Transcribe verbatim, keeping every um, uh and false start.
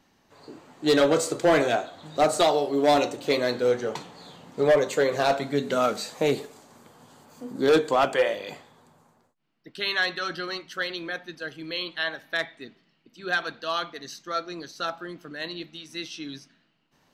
you know, what's the point of that? That's not what we want at the Canine Dojo. We want to train happy, good dogs. Hey, good puppy. The Canine Dojo Incorporated training methods are humane and effective. If you have a dog that is struggling or suffering from any of these issues,